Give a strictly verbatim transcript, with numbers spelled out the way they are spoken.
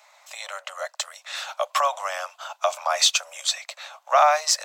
Theater Directory, a program of Maestro Music. Rise